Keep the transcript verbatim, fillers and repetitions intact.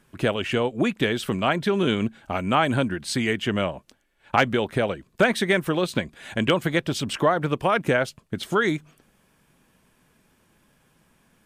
Kelly Show, weekdays from nine till noon on nine hundred C H M L. I'm Bill Kelly. Thanks again for listening. And don't forget to subscribe to the podcast. It's free.